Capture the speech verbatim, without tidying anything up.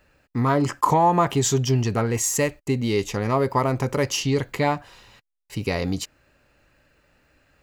Ma il coma che soggiunge dalle sette e dieci alle nove e quarantatré circa, figa, amici.